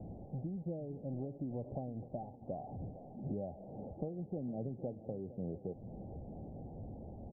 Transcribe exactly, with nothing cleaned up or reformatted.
D J and Ricky were playing fast golf. Yeah. Ferguson, I think Doug Ferguson was this.